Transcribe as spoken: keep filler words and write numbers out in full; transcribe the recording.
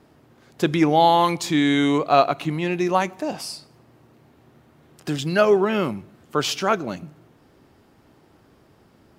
to belong to a, a community like this. There's no room for struggling.